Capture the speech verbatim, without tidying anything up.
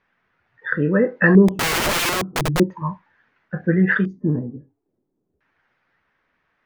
Freeway annonce une nouvelle marque de vêtements appelée Freestyle.